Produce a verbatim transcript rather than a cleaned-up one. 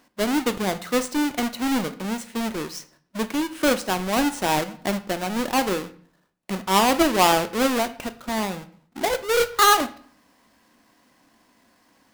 Then he began twisting and turning it in his fingers, looking first on one side and then on the other, and all the while Irelette kept crying, "Let me out!"